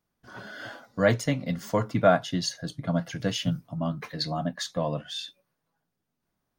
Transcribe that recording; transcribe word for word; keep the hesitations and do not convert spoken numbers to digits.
Writing in forty batches has become a tradition among Islamic scholars.